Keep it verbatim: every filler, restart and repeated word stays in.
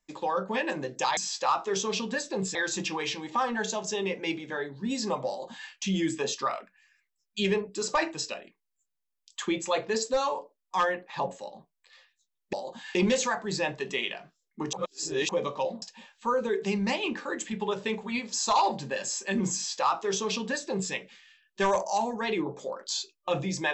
chloroquine and the diet stop their social distance. In the situation we find ourselves in, it may be very reasonable to use this drug, even despite the study. Tweets like this, though, aren't helpful. They misrepresent the data, which is equivocal. Further, they may encourage people to think we've solved this and stopped their social distancing. There are already reports of these